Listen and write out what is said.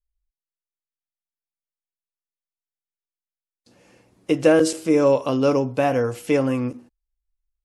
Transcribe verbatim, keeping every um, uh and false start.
It does feel a little better feeling